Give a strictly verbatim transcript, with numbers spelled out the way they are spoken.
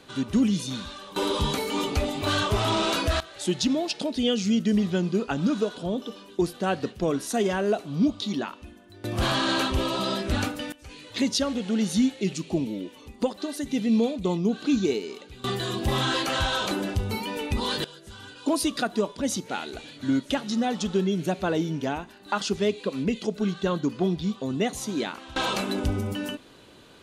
de Dolisie. Ce dimanche trente et un juillet deux mille vingt-deux à neuf heures trente au stade Paul Sayal Moukila. Chrétiens de Dolisie et du Congo, portons cet événement dans nos prières. Consécrateur principal, le cardinal Dieudonné Nzapalainga, archevêque métropolitain de Bangui en R C A.